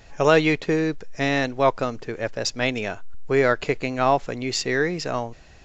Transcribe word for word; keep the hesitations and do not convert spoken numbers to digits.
Hello YouTube and welcome to F S Mania. We are kicking off a new series on